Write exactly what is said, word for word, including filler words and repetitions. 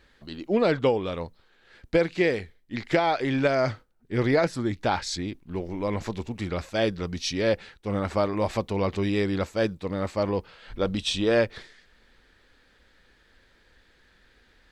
Una è il dollaro, perché il, ca- il, il rialzo dei tassi lo, lo hanno fatto tutti, la Fed, la B C E, tornerà a farlo, lo ha fatto l'altro ieri la Fed, tornerà a farlo la B C E.